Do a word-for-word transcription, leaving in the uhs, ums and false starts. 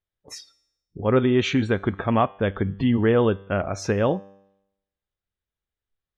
What are the issues that could come up that could derail a, a sale?